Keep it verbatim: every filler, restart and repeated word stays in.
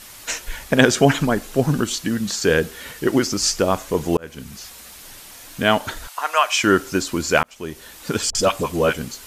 And as one of my former students said, it was the stuff of legends. Now, I'm not sure if this was actually the stuff of legends,